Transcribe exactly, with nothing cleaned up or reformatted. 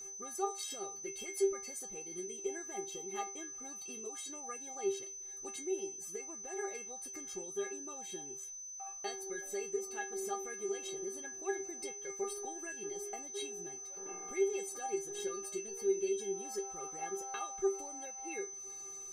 Results showed the kids who participated in the intervention had improved emotional regulation, which means they were better able to control their emotions. Experts say this type of self-regulation is an important predictor for school readiness and achievement. Previous studies have shown students who engage in music programs outperform their peers.